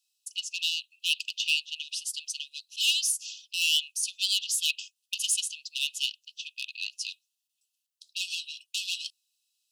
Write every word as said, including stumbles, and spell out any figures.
is going to make a change in our systems and our workflows. Um, so really just like, it's a systems mindset that you've got to go to.